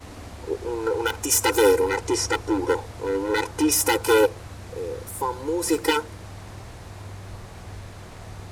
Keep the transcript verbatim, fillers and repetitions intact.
un, un artista vero, un artista puro, un artista che eh, fa musica